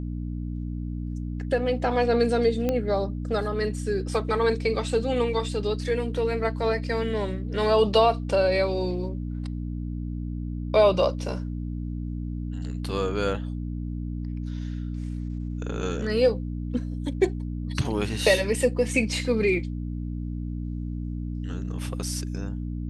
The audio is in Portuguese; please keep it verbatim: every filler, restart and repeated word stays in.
Que também está mais ou menos ao mesmo nível. Que normalmente, só que normalmente quem gosta de um não gosta do outro. E eu não me estou a lembrar qual é que é o nome. Não é o Dota, é o. Ou é o Dota? Não estou a ver. Eh, Nem eu. Pois, Espera, vê se eu consigo descobrir. mas não faço ideia.